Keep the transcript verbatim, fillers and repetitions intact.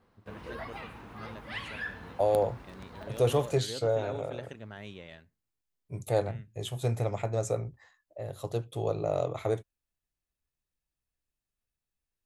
انت محتاج برضه تضمن لك نفسك ان اه. يعني انت ما الرياضه شفتش الرياضه في الاول وفي الاخر جماعيه يعني. فعلا، امم. شفت انت لما حد مثلا آه، خطيبته ولا حبيبته